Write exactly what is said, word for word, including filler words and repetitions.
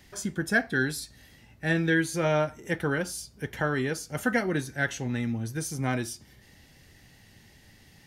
Galaxy Protectors, and there's uh, Icarus, Icarius. I forgot what his actual name was. This is not his...